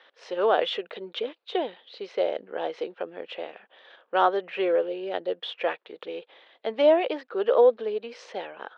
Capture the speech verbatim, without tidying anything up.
"So I should conjecture," she said, rising from her chair, rather drearily and abstractedly, "and there is good old Lady Sarah.